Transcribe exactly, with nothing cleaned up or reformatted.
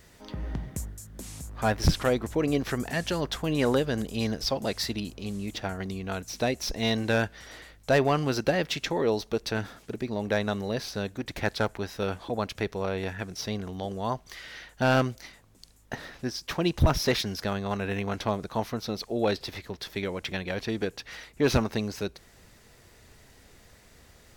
Hi, this is Craig reporting in from Agile twenty eleven in Salt Lake City in Utah in the United States, and uh, day one was a day of tutorials, but uh, but a big long day nonetheless. Uh, good to catch up with a whole bunch of people I uh, haven't seen in a long while. Um, There's twenty plus sessions going on at any one time at the conference, and it's always difficult to figure out what you're going to go to, but here are some of the things that